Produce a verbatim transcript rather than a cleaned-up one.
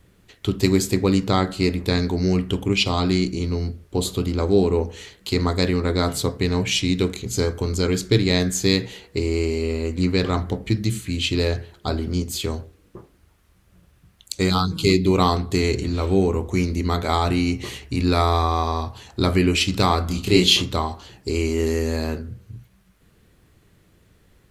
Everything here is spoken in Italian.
Tutte queste qualità che ritengo molto cruciali in un posto di lavoro, che magari un ragazzo appena uscito, che se- con zero esperienze, e gli verrà un po' più difficile all'inizio e anche durante il lavoro, quindi magari il- la, la velocità di crescita e